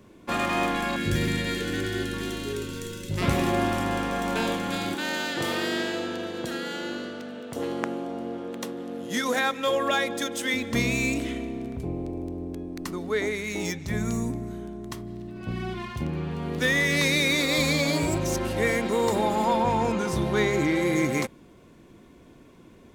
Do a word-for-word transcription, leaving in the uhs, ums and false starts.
You have no right to treat me the way you do. Things can't go on this way.